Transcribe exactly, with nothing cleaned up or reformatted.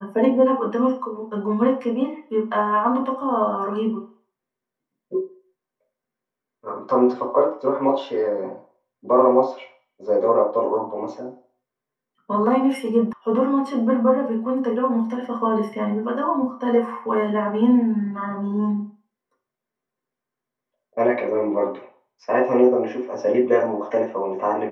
فخلي بالك قدام الك- الجمهور الكبير بيبقى عنده طاقة رهيبة. نعم. طب انت فكرت تروح ماتش بره مصر زي دوري ابطال اوروبا مثلا؟ والله نفسي جدا. حضور ماتش كبير بره بيكون تجربة مختلفة خالص، يعني بيبقى جو مختلف ولاعبين عالميين. انا كمان برضو، ساعتها نقدر نشوف اساليب لعب مختلفة ونتعلم